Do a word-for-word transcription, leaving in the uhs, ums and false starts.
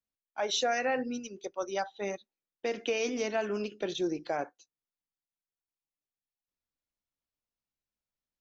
Això era el mínim que podia fer, perquè ell era l'únic perjudicat.